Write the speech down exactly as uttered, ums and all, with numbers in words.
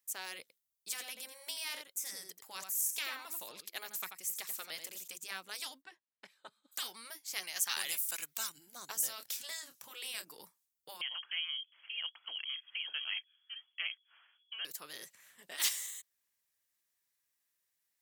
så här, jag lägger mer tid på att skämma folk än att faktiskt skaffa mig ett riktigt jävla jobb. De känner jag så här. Jag är förbannad. Alltså, kliv på Lego. Och nu tar vi.